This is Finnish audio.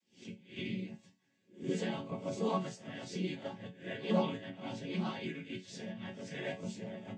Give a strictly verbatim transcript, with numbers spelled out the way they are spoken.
Kyse on koko Suomesta ja siitä, että vihollinen pääsee ihan irtikseen näitä selkosia.